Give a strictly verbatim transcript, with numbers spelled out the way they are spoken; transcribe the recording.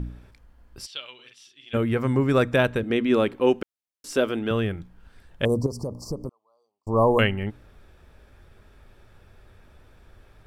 So it's, you know, you have a movie like that that maybe like opened seven million, and it just kept chipping away, growing.